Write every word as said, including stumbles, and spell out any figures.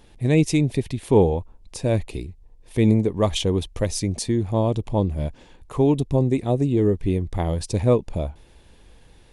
In eighteen fifty-four, Turkey, feeling that Russia was pressing too hard upon her, called upon the other European powers to help her.